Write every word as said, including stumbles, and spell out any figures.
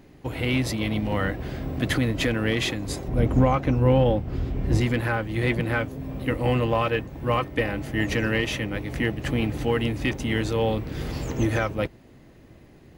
hazy anymore between the generations. Like rock and roll is even have you even have your own allotted rock band for your generation. Like if you're between forty and fifty years old, you have like